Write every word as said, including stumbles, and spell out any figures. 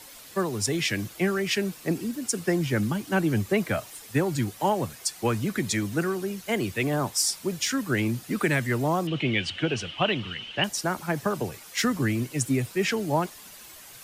fertilization, aeration, and even some things you might not even think of. They'll do all of it, while you could do literally anything else. With TruGreen, you can have your lawn looking as good as a putting green. That's not hyperbole. TruGreen is the official lawn...